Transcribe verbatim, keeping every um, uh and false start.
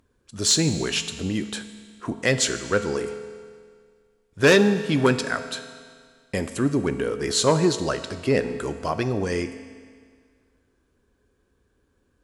The same wish to the mute, who answered readily. Then he went out, and through the window they saw his light again go bobbing away